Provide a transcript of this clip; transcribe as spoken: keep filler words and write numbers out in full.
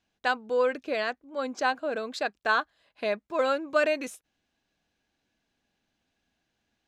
आतां बोर्ड खेळांत मनशांक हरोवंक शकता हें पळोवन बरें दिसता.